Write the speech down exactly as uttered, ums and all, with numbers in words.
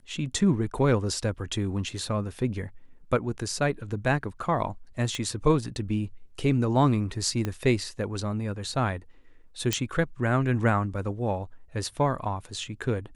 She too recoiled a step or two when she saw the figure, but with the sight of the back of Carl, as she supposed it to be, came the longing to see the face that was on the other side, so she crept round and round by the wall as far off as she could.